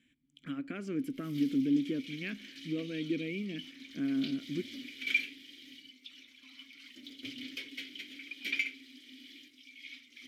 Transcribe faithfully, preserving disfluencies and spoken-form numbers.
А оказывается, там где-то вдалеке от меня главная героиня э, вы...